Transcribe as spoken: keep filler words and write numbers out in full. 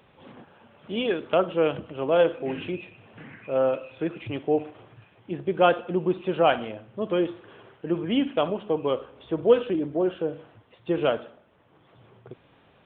И также желает поучить э, своих учеников избегать любостяжания. Ну, то есть любви к тому, чтобы все больше и больше стяжать.